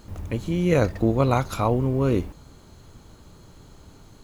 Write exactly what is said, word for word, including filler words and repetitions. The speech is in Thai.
ไอ้เหี้ยกูก็รักเขานะเว้ย